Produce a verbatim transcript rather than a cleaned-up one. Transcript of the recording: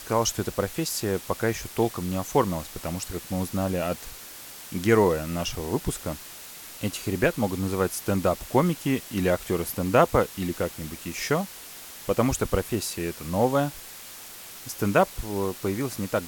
сказал, что эта профессия пока еще толком не оформилась, потому что, как мы узнали от героя нашего выпуска, этих ребят могут называть стендап-комики или актеры стендапа или как-нибудь еще, потому что профессия эта новая. Стендап появился не так